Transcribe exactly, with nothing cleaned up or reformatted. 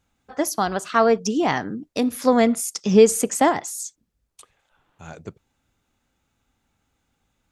This one was how a D M influenced his success. Uh, the